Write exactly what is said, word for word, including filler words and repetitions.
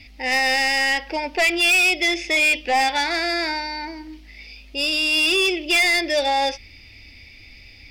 accompagné de ses parents, il viendra